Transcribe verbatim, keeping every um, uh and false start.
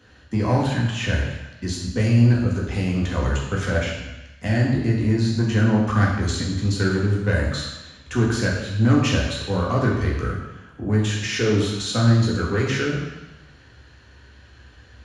The altered check is the bane of the paying teller's profession, and it is the general practice in conservative banks to accept no checks or other paper which shows signs of erasure,